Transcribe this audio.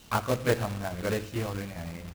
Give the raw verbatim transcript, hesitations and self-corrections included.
อาก็ไปทำงานก็ได้เที่ยวด้วยไง